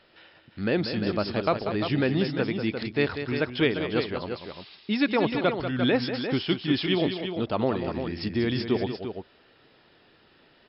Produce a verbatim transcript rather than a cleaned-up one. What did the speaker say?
Même s'ils ne passeraient pas pour des humanistes avec des critères plus actuels, bien sûr. Ils étaient en tout cas plus lestes que ceux qui les suivront, notamment les, les idéalistes d'Europe.